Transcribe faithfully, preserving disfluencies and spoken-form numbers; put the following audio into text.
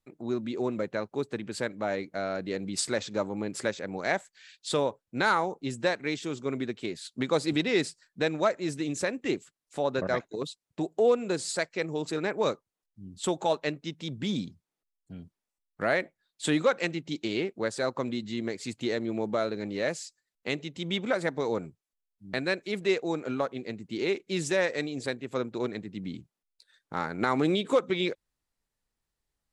will be owned by telcos, thirty percent by uh, D N B slash government slash M O F. So now, is that ratio is going to be the case? Because if it is, then what is the incentive for the Correct. telcos to own the second wholesale network, hmm. so-called entity B, hmm. right? So you got entity A, where Celcom, D G, Maxis, T M U Mobile dengan Yes. Entity B pula siapa own? Hmm. And then if they own a lot in entity A, is there any incentive for them to own entity B? Ha, now mengikut pergi